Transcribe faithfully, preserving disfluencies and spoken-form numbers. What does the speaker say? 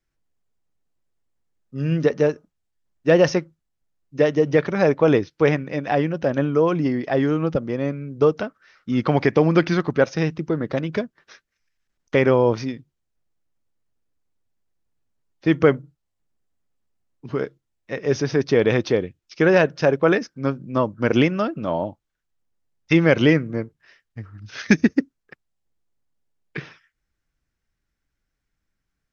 Mm, ya, ya, ya, ya sé, ya, ya, ya creo saber cuál es. Pues en, en- hay uno también en LOL y hay uno también en Dota. Y como que todo el mundo quiso copiarse ese tipo de mecánica. Pero sí, sí, pues, fue- e- ese es chévere, ese es chévere. Si quieres saber saber cuál es, no, no, Merlín no es, no. Sí, Merlín. Mer-